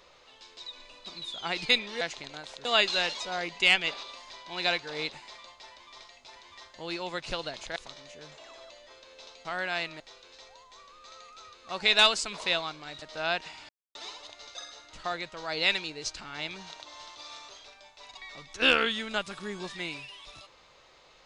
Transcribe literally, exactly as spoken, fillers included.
I'm sorry, I didn't realize that. Sorry, damn it. Only got a grade. Well, we overkilled that track. Fucking sure. Hard, I admit. Okay, that was some fail on my part. That. Target the right enemy this time. How dare you not agree with me?